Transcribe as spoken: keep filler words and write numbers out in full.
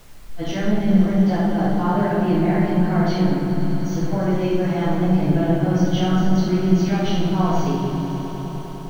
A German immigrant dubbed the father of the American cartoon, supported Abraham Lincoln but opposed Johnson's Reconstruction policy.